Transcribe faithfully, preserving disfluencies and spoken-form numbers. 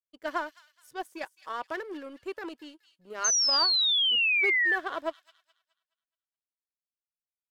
एकः स्वस्य आपणं लुण्ठितमिति ज्ञात्वा उद्विग्नः अभवत्।